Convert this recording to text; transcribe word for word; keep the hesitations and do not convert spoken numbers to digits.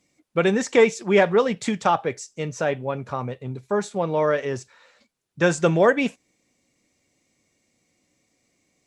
But in this case, we have really two topics inside one comment. And the first one, Laura, is, does the Morby